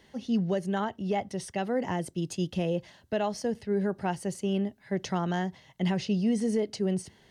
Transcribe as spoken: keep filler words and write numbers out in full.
He was not yet discovered as B T K, but also through her processing her trauma and how she uses it to inspire